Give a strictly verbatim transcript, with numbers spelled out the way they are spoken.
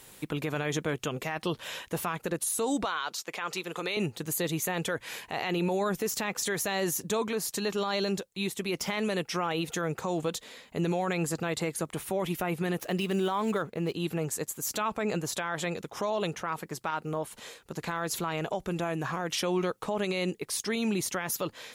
People given out about Dunkettle, the fact that it's so bad they can't even come in to the city centre uh, anymore. This texter says Douglas to Little Island used to be a ten minute drive during COVID. In the mornings it now takes up to forty-five minutes and even longer in the evenings. It's the stopping and the starting. The crawling traffic is bad enough, but the cars flying up and down the hard shoulder, cutting in, extremely stressful.